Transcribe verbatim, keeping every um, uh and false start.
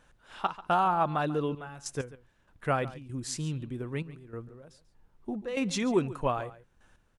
"Ha ha, my little master," cried he who seemed to be the ringleader of the rest. "Who bade you inquire?"